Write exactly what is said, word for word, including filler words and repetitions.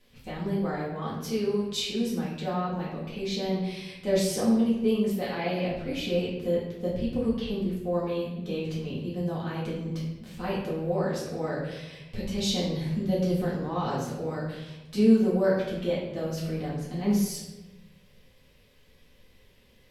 family where I want to choose my job, my vocation. There's so many things that I appreciate that the people who came before me gave to me, even though I didn't fight the wars or petition the different laws or do the work to get those freedoms. And I'm